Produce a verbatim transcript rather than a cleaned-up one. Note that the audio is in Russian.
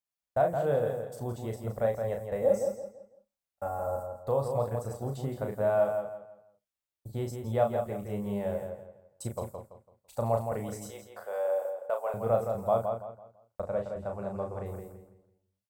Также в случае, если на проекте нет тэ эс, то смотрятся случаи, когда есть неявное приведение типов, что может привести к довольно дурацким багам, потрачивать довольно много времени.